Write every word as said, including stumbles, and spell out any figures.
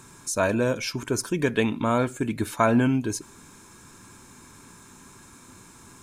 Seiler schuf das Kriegerdenkmal für die Gefallenen des